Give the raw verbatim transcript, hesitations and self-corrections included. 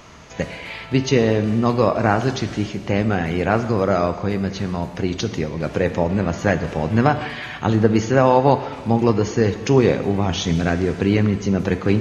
Biće mnogo različitih tema i razgovora o kojima ćemo pričati ovoga prepodneva sve do podneva, ali da bi sve ovo moglo da se čuje u vašim radioprijemnicima preko